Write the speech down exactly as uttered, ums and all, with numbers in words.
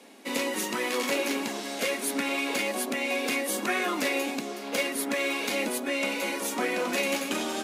It's real me. It's me. It's me. It's real me. It's me. It's me. It's real me.